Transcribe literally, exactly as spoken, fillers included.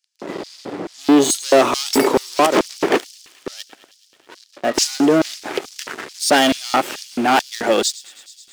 use the hot and cold water. Right. That's what I'm doing. Signing off, not your host.